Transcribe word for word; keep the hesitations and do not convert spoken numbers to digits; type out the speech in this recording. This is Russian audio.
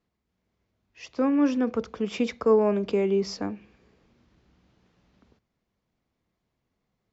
что можно подключить к колонке алиса